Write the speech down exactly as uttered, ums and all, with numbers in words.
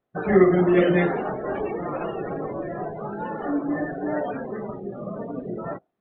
Two are going to be up next.